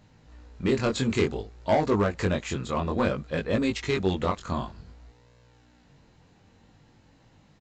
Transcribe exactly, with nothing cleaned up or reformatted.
Mid-Hudson Cable. All the right connections on the web at m h cable dot com.